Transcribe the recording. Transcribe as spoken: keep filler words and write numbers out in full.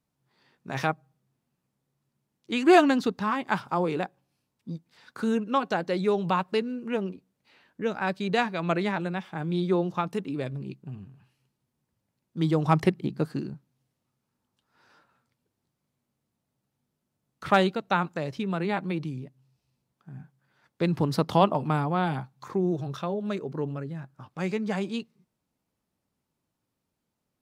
นะครับอีกเรื่องหนึ่งสุดท้ายอ่ะเอาอีกแล้วคือนอกจากจะโยงบาตินเรื่องเรื่องอากีดะห์กับมารยาทแล้วนะมีโยงความเท็จอีกแบบนึงอีกมีโยงความเท็จอีกก็คือใครก็ตามแต่ที่มารยาทไม่ดีเป็นผลสะท้อนออกมาว่าครูของเขาไม่อบรมมารยาทไปกันใหญ่อีก